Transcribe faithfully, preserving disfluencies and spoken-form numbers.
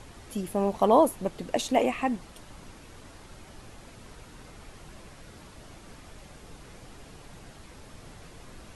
فخلاص ما بتبقاش لاقيه حد.